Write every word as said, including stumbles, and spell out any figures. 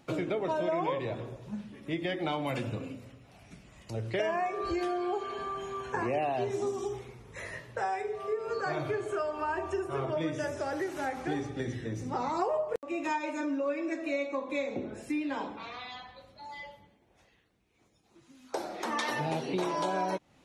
But ಸೂರ್ಯನ idea. ಈ cake ನಾವು ಮಾಡಿದ್ದು. Okay, thank you. Yes. Thank you. Thank you so much. Just a moment, I'll call you back. Please, please, please. Wow. Okay, guys, I'm blowing the cake. Okay, see now. Happy birthday.